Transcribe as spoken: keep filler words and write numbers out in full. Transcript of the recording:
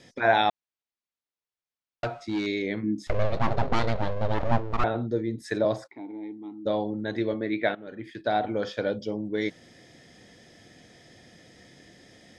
quando vinse l'Oscar e mandò un nativo americano a rifiutarlo, c'era John Wayne